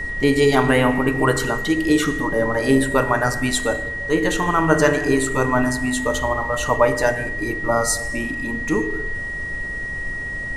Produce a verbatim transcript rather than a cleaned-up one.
এই যে আমরা এই অঙ্কটি করেছিলাম ঠিক এই সূত্রটাই, আমরা এ স্কোয়ার মাইনাস বি স্কোয়ার। তো এইটা সমান আমরা জানি এ স্কোয়ার মাইনাস বি স্কোয়ার সমান আমরা সবাই জানি এ প্লাস বি ইন্টু